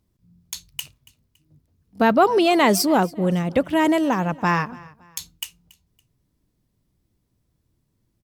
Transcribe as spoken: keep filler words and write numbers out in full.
Babanmu yana zuwa gona duk ranar Laraba.